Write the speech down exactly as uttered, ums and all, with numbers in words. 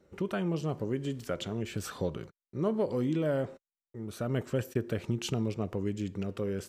Tutaj można powiedzieć, zaczęły się schody. No bo o ile same kwestie techniczne można powiedzieć, no to jest